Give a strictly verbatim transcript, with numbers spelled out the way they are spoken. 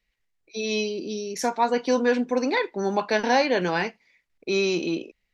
e, e só faz aquilo mesmo por dinheiro, como uma carreira, não é? E,